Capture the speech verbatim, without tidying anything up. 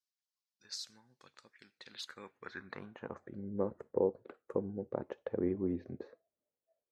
This small but popular telescope was in danger of being mothballed for more budgetary reasons.